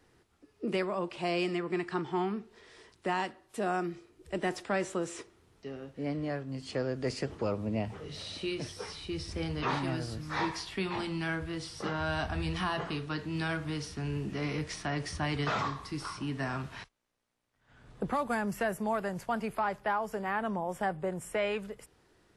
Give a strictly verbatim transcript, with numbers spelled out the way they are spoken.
they were okay and they were going to come home, that um, that's priceless. Я нервничала до сих пор меня. She's she's saying that she was extremely nervous. Uh, I mean, happy but nervous and excited to, to see them. The program says more than twenty-five thousand animals have been saved